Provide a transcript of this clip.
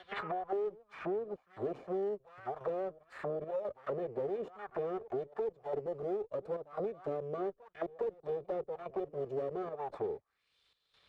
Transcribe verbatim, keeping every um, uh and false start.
શિવ, વિષ્ણુ, દુર્ગા, સૂર્ય અને ગણેશને પણ એક જ ગર્ભગૃહ અથવા ખીર ધામમાં એક જ દેવતા તરીકે પૂજવામાં આવે છે.